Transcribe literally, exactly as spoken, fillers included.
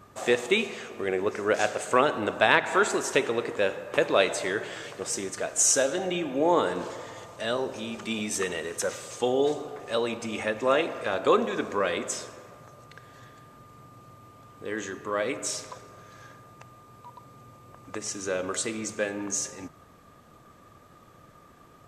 fifty. We're going to look at the front and the back. First, let's take a look at the headlights here. You'll see it's got seventy-one L E Ds in it. It's a full L E D headlight. Uh, go ahead and do the brights. There's your brights. This is a Mercedes-Benz